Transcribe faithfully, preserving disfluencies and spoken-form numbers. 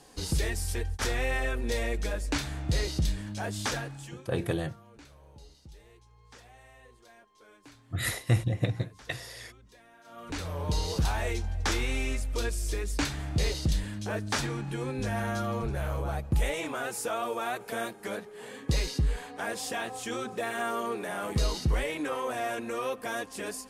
طيب الكلام. What you do now, now I came, I saw, I conquered. Hey, I shot you down, now your brain don't have no conscience.